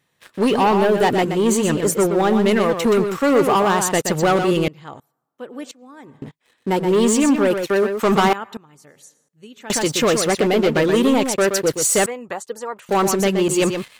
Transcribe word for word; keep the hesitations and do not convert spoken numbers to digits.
We all know that magnesium is the one mineral to improve all aspects of well-being and health. But which one? Magnesium Breakthrough from Bioptimizers. The trusted choice recommended by leading experts with seven best absorbed forms of magnesium